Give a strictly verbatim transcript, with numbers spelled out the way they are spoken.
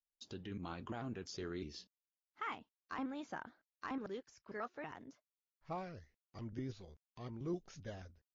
to do my Grounded series. Hi, I'm Lisa. I'm Luke's girlfriend. Hi, I'm Diesel. I'm Luke's dad.